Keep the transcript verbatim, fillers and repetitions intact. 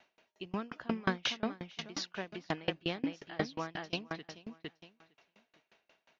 In one commercial, described Canadians as wanting to think.